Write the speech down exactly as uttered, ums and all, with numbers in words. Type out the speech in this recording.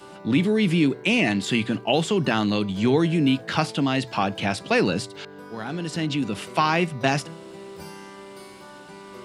leave a review, and so you can also download your unique customized podcast playlist, where I'm going to send you the five best